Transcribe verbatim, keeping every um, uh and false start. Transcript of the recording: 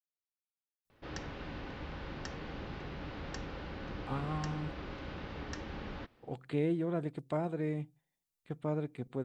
Ah, ok, órale, qué padre. Qué padre que puede